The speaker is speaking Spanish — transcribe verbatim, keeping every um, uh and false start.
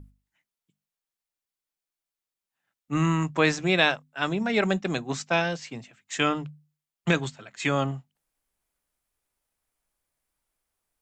Mm, pues mira, a mí mayormente me gusta ciencia ficción, me gusta la acción.